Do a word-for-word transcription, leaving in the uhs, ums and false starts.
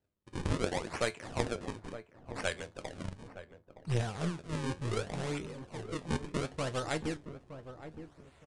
It's like a like segment though. Segment though. Yeah, I'm. I, I did. I did.